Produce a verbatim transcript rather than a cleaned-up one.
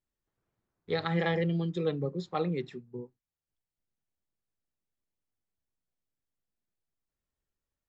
Yang akhir-akhir ini muncul dan bagus paling ya Jumbo.